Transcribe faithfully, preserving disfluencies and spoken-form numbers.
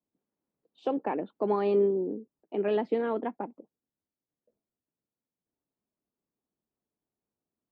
son caros, como en, en relación a otras partes.